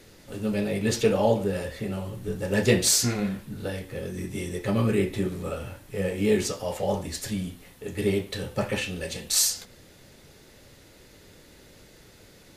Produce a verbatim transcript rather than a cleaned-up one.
You know, when I listed all the, you know, the, the legends, mm. like uh, the, the, the commemorative uh, years of all these three great uh, percussion legends.